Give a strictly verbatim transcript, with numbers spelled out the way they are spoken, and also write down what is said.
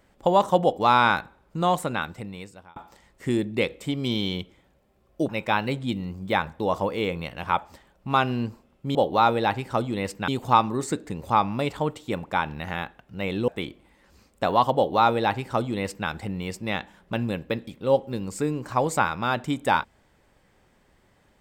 เพราะว่าเขาบอกว่านอกสนามเทนนิสนะครับคือเด็กที่มีอุปในการได้ยินอย่างตัวเขาเองเนี่ยนะครับมันมีบอกว่าเวลาที่เขาอยู่ในสนามมีความรู้สึกถึงความไม่เท่าเทียมกันนะฮะในโลกติแต่ว่าเขาบอกว่าเวลาที่เขาอยู่ในสนามเทนนิสเนี่ยมันเหมือนเป็นอีกโลกหนึ่งซึ่งเขาสามารถที่จะ